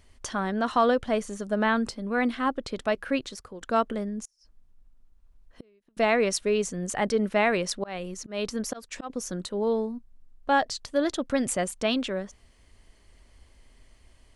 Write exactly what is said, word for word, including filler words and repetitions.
time, the hollow places of the mountain were inhabited by creatures called goblins, who, for various reasons and in various ways, made themselves troublesome to all, but to the little princess dangerous.